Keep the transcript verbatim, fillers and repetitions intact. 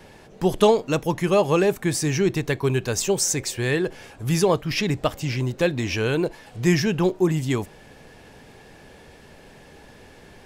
Pourtant, la procureure relève que ces jeux étaient à connotation sexuelle, visant à toucher les parties génitales des jeunes, des jeux dont Olivier